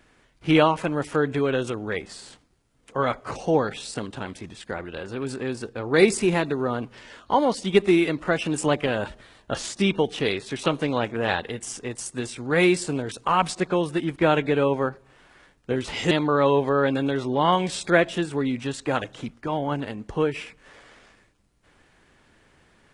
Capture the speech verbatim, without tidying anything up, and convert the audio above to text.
He often referred to it as a race, or a course, sometimes he described it as. It was, it was a race he had to run. Almost you get the impression it's like a, a steeplechase or something like that. It's, it's this race, and there's obstacles that you've got to get over. There's hammer over, and then there's long stretches where you just got to keep going and push.